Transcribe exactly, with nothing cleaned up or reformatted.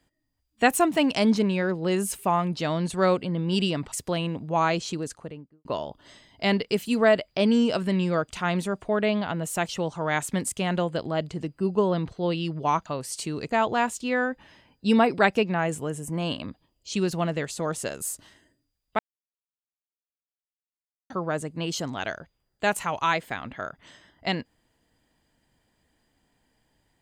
That's something engineer Liz Fong Jones wrote in a Medium to explain why she was quitting Google. And if you read any of the New York Times reporting on the sexual harassment scandal that led to the Google employee walk post to out last year, you might recognize Liz's name. She was one of their sources. Her resignation letter. That's how I found her. And